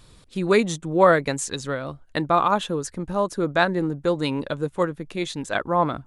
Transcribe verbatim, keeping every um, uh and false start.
He waged war against Israel, and Baasha was compelled to abandon the building of the fortifications at Ramah.